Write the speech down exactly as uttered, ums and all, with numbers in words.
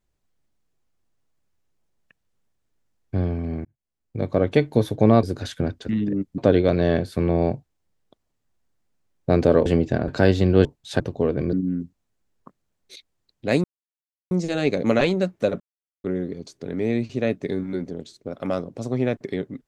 うん。だから結構そこの難しくなっちゃって。うん。あたりがね、その、なんだろう、みたいな、怪人ロジしたところでむ、うん。ライン じゃないから、まあ ライン だったらくれるけど、ちょっとね、メール開いてうんぬんっていうのはちょっと、あ、まあ、パソコン開いて